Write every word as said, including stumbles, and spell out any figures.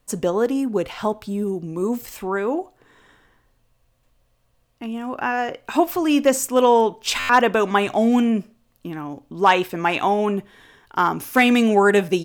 ability would help you move through. And, you know, uh, hopefully this little chat about my own, you know, life and my own um, framing word of the